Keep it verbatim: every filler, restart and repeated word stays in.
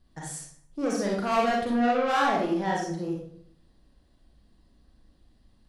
Yes, he has been called up to notoriety, hasn't he?